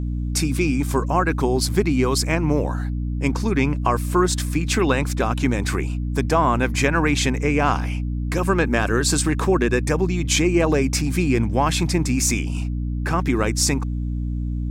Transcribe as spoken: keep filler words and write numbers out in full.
T V for articles, videos, and more, including our first feature-length documentary, The Dawn of Generation A I. Government Matters is recorded at W J L A T V in Washington, D C Copyright Sync.